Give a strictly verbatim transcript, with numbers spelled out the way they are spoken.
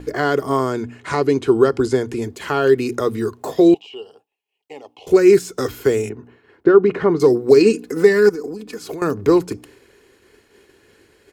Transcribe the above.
Add on having to represent the entirety of your culture in a place of fame. There becomes a weight there that we just weren't built to